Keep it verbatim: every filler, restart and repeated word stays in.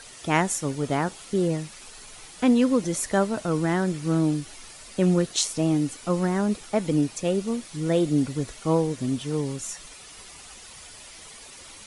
Castle Without Fear, and you will discover a round room in which stands a round ebony table laden with gold and jewels.